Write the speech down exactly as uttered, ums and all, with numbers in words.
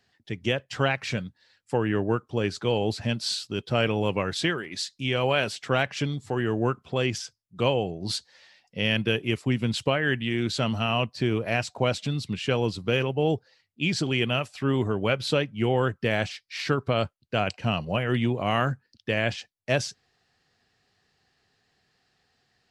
to get traction for your workplace goals, hence the title of our series, E O S, Traction for Your Workplace Goals. And uh, if we've inspired you somehow to ask questions, Michelle is available easily enough through her website, your dash sherpa dot com. Y R U R dash S